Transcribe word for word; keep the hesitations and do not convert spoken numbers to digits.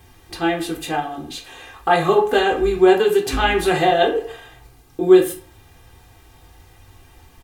times of challenge. I hope that we weather the times ahead with